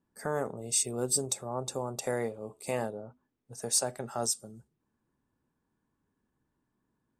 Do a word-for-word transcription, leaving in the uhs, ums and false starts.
Currently, she lives in Toronto, Ontario, Canada, with her second husband.